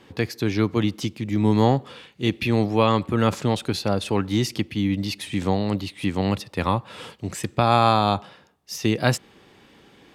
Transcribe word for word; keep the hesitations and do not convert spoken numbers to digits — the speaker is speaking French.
Texte géopolitique du moment, et puis on voit un peu l'influence que ça a sur le disque, et puis une disque suivant, disque suivant, et cetera. Donc c'est pas... C'est assez...